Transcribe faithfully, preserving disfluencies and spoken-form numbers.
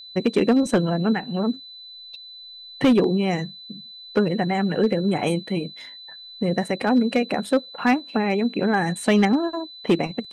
Thì cái chữ cắm sừng là nó nặng lắm. Thí dụ nha, tôi nghĩ là nam nữ đều vậy, thì người ta sẽ có những cái cảm xúc thoáng qua giống kiểu là say nắng, thì bạn